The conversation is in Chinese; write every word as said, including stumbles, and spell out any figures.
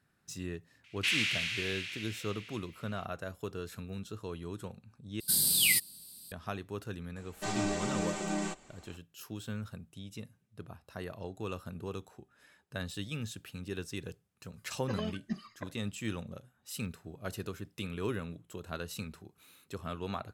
及我自己感觉这个时候的布鲁克纳啊，在获得成功之后，有种耶，像哈利波特里面那个伏地魔呢，我、呃、就是出身很低贱，对吧？他也熬过了很多的苦，但是硬是凭借着自己的这种超能力，逐渐聚拢了信徒，而且都是顶流人物做他的信徒，就好像罗马的